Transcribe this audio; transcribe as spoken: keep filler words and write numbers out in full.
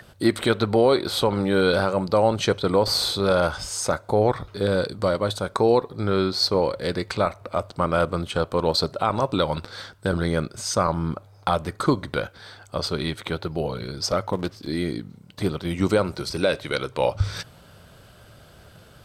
I F K Göteborg som ju häromdagen köpte loss eh, Sakor, eh, Baybash Sakor. Nu så är det klart att man även köper loss ett annat lån, nämligen Sam Adekugbe, alltså i F K Göteborg. Sakor tillhörde Juventus, det lät ju väldigt bra.